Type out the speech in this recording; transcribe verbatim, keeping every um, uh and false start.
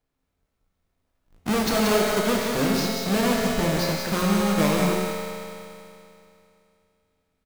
Not unlike the difference, many things have come and gone.